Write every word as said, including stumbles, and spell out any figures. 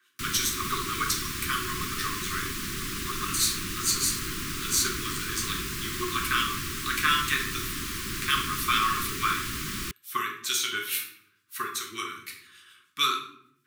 I just I've got nowhere to put the camera when I drop through. Like that's that's as, as simple as it is. Like you would, I can't I can't get the camera far enough away for it to sort of for it to work. But